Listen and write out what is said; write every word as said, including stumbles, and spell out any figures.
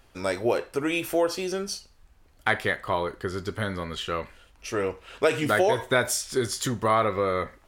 in like what three, four seasons. I can't call it because it depends on the show. True, like Euphoria. Like that's, that's it's too broad of a